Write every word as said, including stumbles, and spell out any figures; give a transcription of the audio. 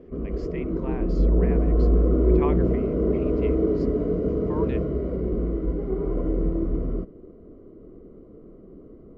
like stained glass, ceramics, photography, paintings, furniture.